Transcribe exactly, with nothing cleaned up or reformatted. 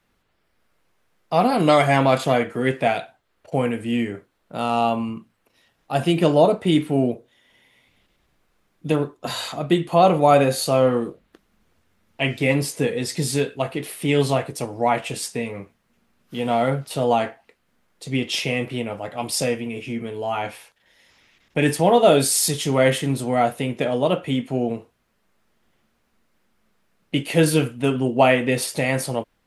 I don't know how much I agree with that point of view. Um, I think a lot of people, the a big part of why they're so against it is because it like it feels like it's a righteous thing, you know, to like to be a champion of like I'm saving a human life. But it's one of those situations where I think that a lot of people, because of the, the way their stance on